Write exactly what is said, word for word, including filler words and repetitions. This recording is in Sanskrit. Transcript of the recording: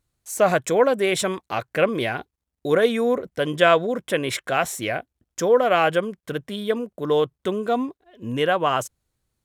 सः चोळदेशम् आक्रम्य उरैयूर् तञ्जावूर् च निष्कास्य चोळराजं तृतीयं कुलोत्तुङ्गं निरवास्।